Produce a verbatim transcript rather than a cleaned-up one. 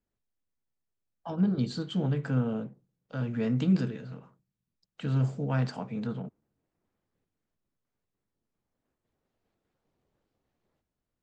哦，那你是做那个呃园丁之类的是吧？就是户外草坪这种。